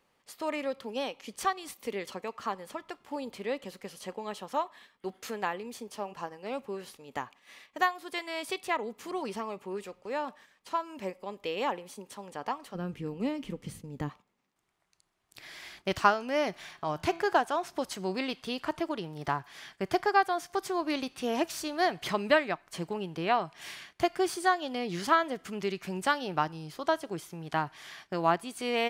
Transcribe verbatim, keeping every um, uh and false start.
스토리를 통해 귀차니스트를 저격하는 설득 포인트를 계속해서 제공하셔서 높은 알림 신청 반응을 보여줬습니다. 해당 소재는 씨티알 오 퍼센트 이상을 보여줬고요. 천백 원대의 알림 신청자당 전환 비용을 기록했습니다. 네, 다음은 어, 테크 가전 스포츠 모빌리티 카테고리입니다. 그 테크 가전 스포츠 모빌리티의 핵심은 변별력 제공인데요. 테크 시장에는 유사한 제품들이 굉장히 많이 쏟아지고 있습니다. 그 와디즈의